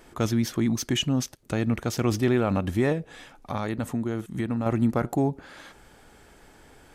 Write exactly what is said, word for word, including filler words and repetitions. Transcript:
ukazují svoji úspěšnost. Ta jednotka se rozdělila na dvě a jedna funguje v jednom národním parku.